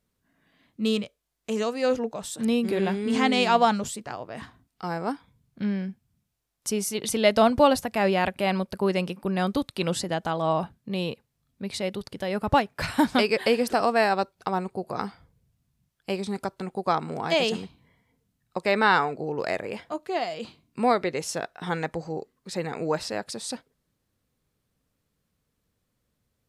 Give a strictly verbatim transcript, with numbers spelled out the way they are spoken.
niin ei se ovi olisi lukossa. Niin kyllä. Mm. Niin hän ei avannut sitä ovea. Aivan. Mm. Siis silleen ton puolesta käy järkeen, mutta kuitenkin kun ne on tutkinut sitä taloa, niin miksei tutkita joka paikkaa? Eikö, eikö sitä ovea av- avannut kukaan? Eikö sinne kattonut kukaan muu aikaisemmin? Ei. Okei, mä oon kuullut eriä. Okei. Morbidissahan ne puhuu siinä uudessa jaksossa.